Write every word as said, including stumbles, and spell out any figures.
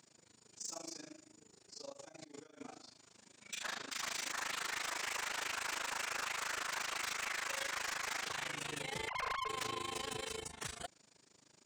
something. So thank you very much.